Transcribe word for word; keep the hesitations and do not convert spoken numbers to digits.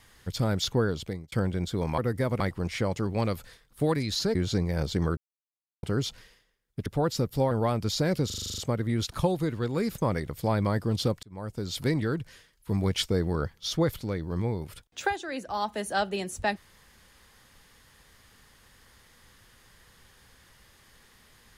Times Square is being turned into a migrant shelter, one of forty-six using as emergency shelters. It reports that Florida Ron DeSantis might have used COVID relief money to fly migrants up to Martha's Vineyard, from which they were swiftly removed. Treasury's Office of the Inspector